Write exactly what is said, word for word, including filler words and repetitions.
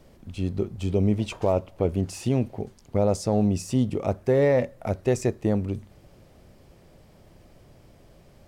de, de dois mil e vinte e quatro para vinte e cinco, com relação ao homicídio, até, até setembro